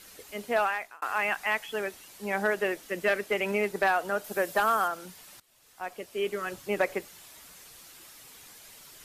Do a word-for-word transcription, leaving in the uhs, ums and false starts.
until I, I actually was, you know, heard the, the devastating news about Notre Dame uh, Cathedral and you know, like